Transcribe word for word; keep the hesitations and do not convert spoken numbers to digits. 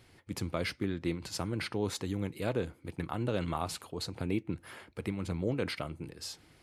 wie zum Beispiel dem Zusammenstoß der jungen Erde mit einem anderen maßgroßen Planeten, bei dem unser Mond entstanden ist.